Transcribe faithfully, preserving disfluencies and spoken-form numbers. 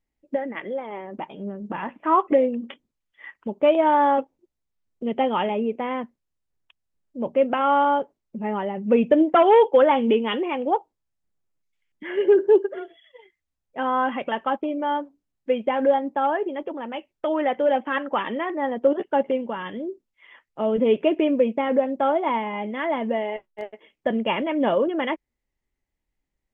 Đơn ảnh là bạn bỏ sót đi một cái ờ, người ta gọi là gì ta, một cái bo, phải gọi là vì tinh tú của làng điện ảnh Hàn Quốc. Ờ, hoặc là coi phim ờ, Vì sao đưa anh tới, thì nói chung là mấy tôi là tôi là fan của ảnh á, nên là tôi thích coi phim của ảnh. Ừ thì cái phim Vì sao đưa anh tới là nó là về tình cảm nam nữ, nhưng mà nó